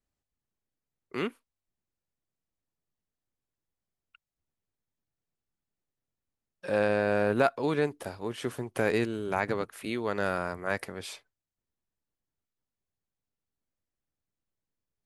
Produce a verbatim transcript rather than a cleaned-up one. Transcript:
م? أه لا، قول انت، قول شوف انت ايه اللي عجبك فيه وانا معاك يا باشا.